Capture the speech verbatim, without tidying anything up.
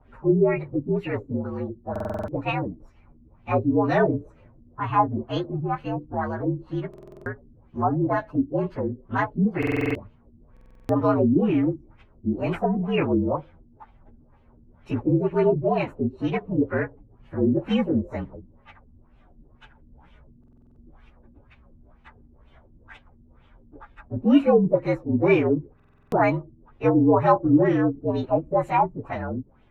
clear the interest in the families. As you will notice, I have an eight and a half inch by eleven sheet of paper lined up to enter my user. I'm going to use the inside gear wheel to physically advance the sheet of paper through the fuser assembly. A few things that this will do: one, it will help remove any excess acetone